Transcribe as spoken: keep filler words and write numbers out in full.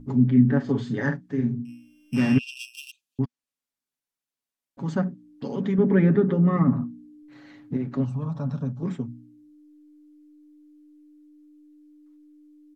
con quién te asociaste, ya cosas, todo tipo de proyectos toma, eh, consume bastantes recursos.